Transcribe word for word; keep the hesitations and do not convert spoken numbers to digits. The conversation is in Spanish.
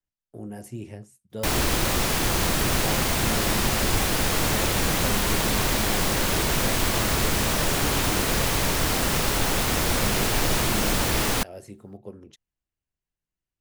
unas hijas, dos. Estaba así como con mucha